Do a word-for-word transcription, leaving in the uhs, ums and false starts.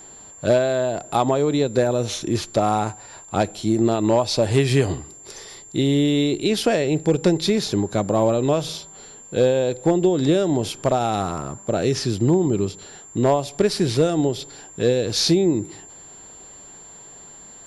é, a maioria delas está aqui na nossa região. E isso é importantíssimo, Cabral. Nós, é, quando olhamos para para esses números, nós precisamos, é, sim,